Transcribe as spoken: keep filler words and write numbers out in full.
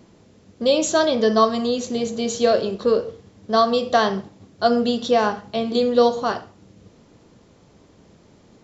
names found in the nominees' list this year include Naomi Tan Ng Bee Kia and Lim Loh Huat